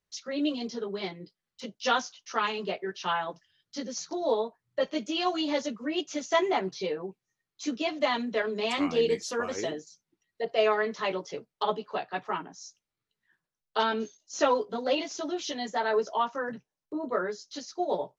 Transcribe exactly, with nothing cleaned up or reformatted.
screaming into the wind to just try and get your child to the school that the D O E has agreed to send them to, to give them their mandated services that they are entitled to. I'll be quick, I promise. Um, so the latest solution is that I was offered Ubers to school.